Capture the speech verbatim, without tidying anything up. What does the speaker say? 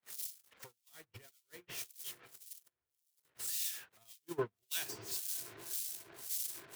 for my generation. Uh, we were blessed